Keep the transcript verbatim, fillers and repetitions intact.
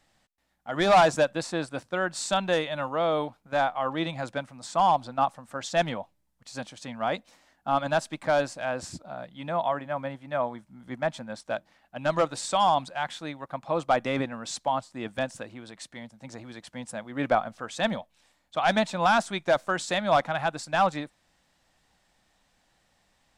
I realize that this is the third Sunday in a row that our reading has been from the Psalms and not from First Samuel, which is interesting, right? Um, and that's because, as uh, you know, already know, many of you know, we've, we've mentioned this, that a number of the Psalms actually were composed by David in response to the events that he was experiencing, things that he was experiencing that we read about in First Samuel. So I mentioned last week that First Samuel, I kind of had this analogy.